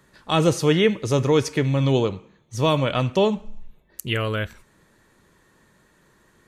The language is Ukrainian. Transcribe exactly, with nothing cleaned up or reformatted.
а за своїм задроцьким минулим. З вами Антон. Я Олег.